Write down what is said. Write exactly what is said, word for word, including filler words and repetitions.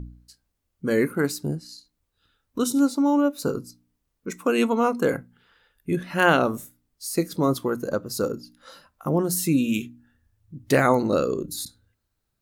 Merry Christmas. Listen to some old episodes. There's plenty of them out there. You have six months worth of episodes. I want to see downloads.